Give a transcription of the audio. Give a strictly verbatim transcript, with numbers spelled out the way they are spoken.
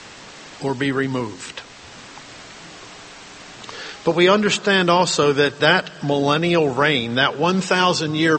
or be removed. But we understand also that that millennial reign, that one thousand year